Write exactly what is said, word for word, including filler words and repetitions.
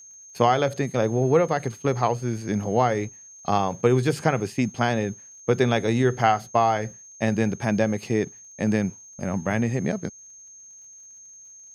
So I left thinking like, well, what if I could flip houses in Hawaii? Um, but it was just kind of a seed planted. But then like a year passed by, and then the pandemic hit, and then you know Brandon hit me up.